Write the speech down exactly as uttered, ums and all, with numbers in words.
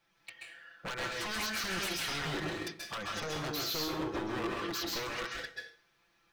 When I first tried to find it, I thought the soul of the world was perfect.